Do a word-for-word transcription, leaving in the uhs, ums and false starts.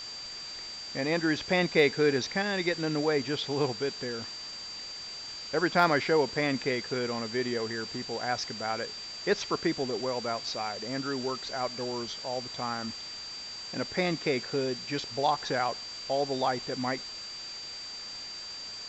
And Andrew's pancake hood is kind of getting in the way just a little bit there. Every time I show a pancake hood on a video here, people ask about it. It's for people that weld outside. Andrew works outdoors all the time, and a pancake hood just blocks out all the light that might